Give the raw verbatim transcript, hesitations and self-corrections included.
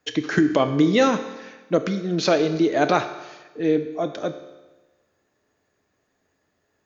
måske køber mere, når bilen så endelig er der. Øh, og, og